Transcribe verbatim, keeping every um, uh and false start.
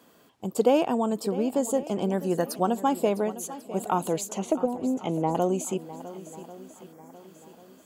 And today I wanted to revisit an interview that's one of my favorites with authors Tessa Gratton and Natalie C.